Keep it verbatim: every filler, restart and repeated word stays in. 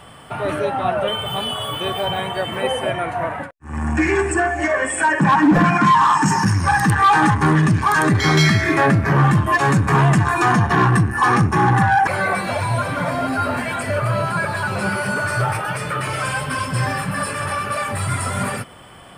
ऐसे कंटेंट हम देते रहेंगे अपने इस चैनल पर।